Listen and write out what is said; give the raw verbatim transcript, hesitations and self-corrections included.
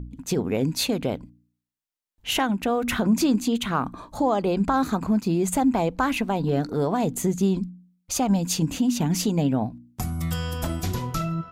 九人确诊。上周承建机场获联邦航空局三百八十万元额外资金，下面请听详细内容。